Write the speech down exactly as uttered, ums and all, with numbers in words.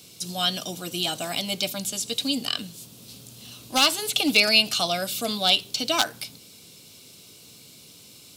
one over the other and the differences between them. Rosins can vary in color from light to dark.